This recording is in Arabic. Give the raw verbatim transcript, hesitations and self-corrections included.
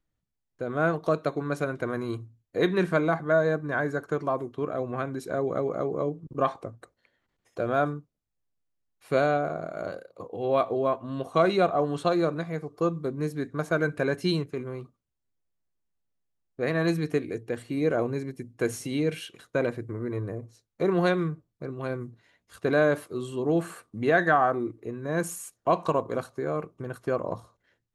تمام، قد تكون مثلا تمانين. ابن الفلاح بقى يا ابني عايزك تطلع دكتور او مهندس او او او او براحتك. تمام. فهو هو مخير او مسير ناحية الطب بنسبة مثلا تلاتين في المية. فهنا نسبة التخيير او نسبة التسيير اختلفت ما بين الناس. المهم المهم اختلاف الظروف بيجعل الناس اقرب الى اختيار من اختيار اخر.